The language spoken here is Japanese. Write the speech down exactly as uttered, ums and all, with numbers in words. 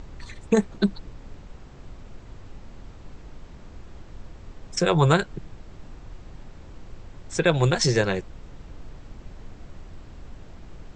それはもうな、それはもうなしじゃない